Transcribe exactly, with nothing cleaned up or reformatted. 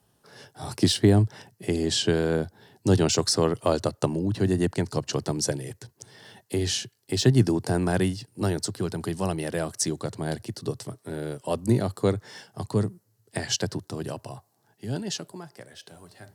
a kisfiam, és ö, nagyon sokszor altattam úgy, hogy egyébként kapcsoltam zenét. És, és egy idő után már így nagyon cuki voltam, hogy valamilyen reakciókat már ki tudott ö, adni, akkor, akkor este tudta, hogy apa jön, és akkor már kereste, hogy hát